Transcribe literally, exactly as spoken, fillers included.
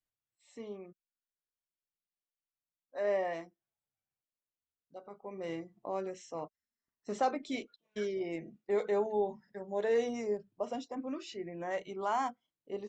Sim, é, dá pra comer. Olha só. Você sabe que, que eu, eu, eu morei bastante tempo no Chile, né? E lá eles